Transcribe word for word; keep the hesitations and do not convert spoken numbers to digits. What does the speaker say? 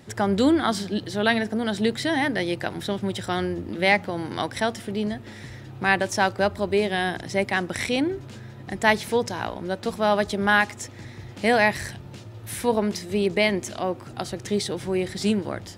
Het kan doen als, zolang je het kan doen als luxe. Hè, dat je kan, soms moet je gewoon werken om ook geld te verdienen. Maar dat zou ik wel proberen, zeker aan het begin, een tijdje vol te houden. Omdat toch wel wat je maakt heel erg vormt wie je bent, ook als actrice of hoe je gezien wordt.